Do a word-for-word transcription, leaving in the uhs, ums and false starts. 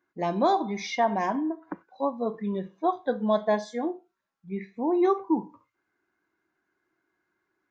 La mort du chaman provoque une forte augmentation du Fuyoku.